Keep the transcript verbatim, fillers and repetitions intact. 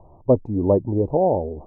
But do you like me at all?